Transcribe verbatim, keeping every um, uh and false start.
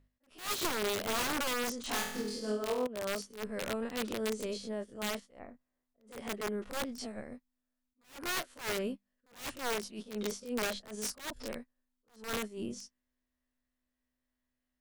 Occasionally, Alondra was attracted to the Lowell Mills through her own idealization of life there, as it had been reported to her. Margaret Foley, who afterwards became distinguished as a sculptor, was one of these.